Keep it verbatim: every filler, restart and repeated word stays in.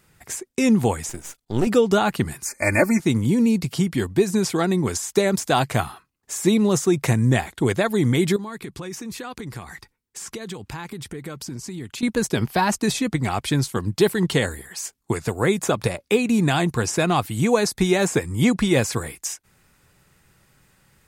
invoices, legal documents, and everything you need to keep your business running with Stamps dot com. Seamlessly connect with every major marketplace and shopping cart. Schedule package pickups and see your cheapest and fastest shipping options from different carriers, with rates up to eighty-nine percent off U S P S and U P S rates.